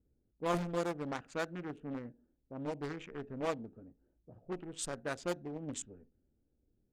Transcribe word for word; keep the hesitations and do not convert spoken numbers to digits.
گاهی ما رو به مقصد میرسونه و ما بهش اعتماد میکنیم و خود رو صد درصد به اون میسپاریم.